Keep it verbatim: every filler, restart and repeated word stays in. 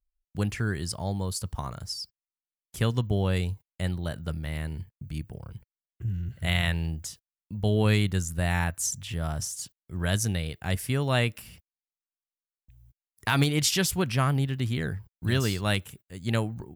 Winter is almost upon us. Kill the boy and let the man be born. Mm-hmm. And boy, does that just resonate. I feel like, I mean, it's just what Jon needed to hear. Really, yes. Like, you know,